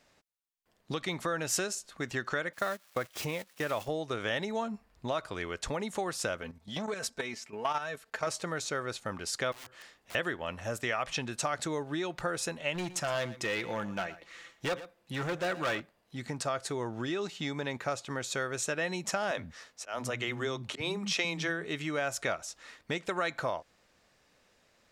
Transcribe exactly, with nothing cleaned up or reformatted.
Looking for an assist with your credit card, but can't get a hold of anyone? Luckily, with twenty-four seven U S-based live customer service from Discover, everyone has the option to talk to a real person anytime, day or night. Yep, you heard that right. You can talk to a real human in customer service at any time. Sounds like a real game changer if you ask us. Make the right call.